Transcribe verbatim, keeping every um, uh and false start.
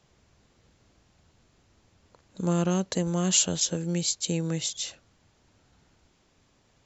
марат и маша совместимость